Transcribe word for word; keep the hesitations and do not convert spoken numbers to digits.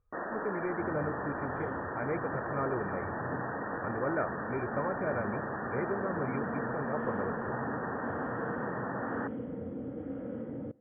నివేదికలను సూచించే అనేక కథనాలు ఉన్నాయి. అందువల్ల మీరు సమాచారాన్ని వేగంగా మరియు ఇష్టంగా పొందవచ్చు.